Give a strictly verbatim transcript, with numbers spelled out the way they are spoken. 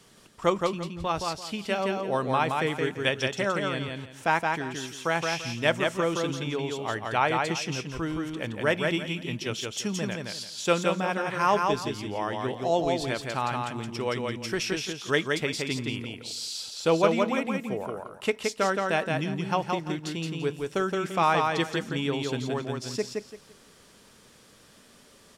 Protein plus keto, or my favorite vegetarian, Factor's fresh, never frozen meals are dietitian approved and ready to eat in just two minutes. So no matter how busy you are, you'll always have time to enjoy nutritious, great-tasting meals. So what, so are, you what are you waiting for? Kickstart that, that new healthy routine with thirty-five different meals and more than six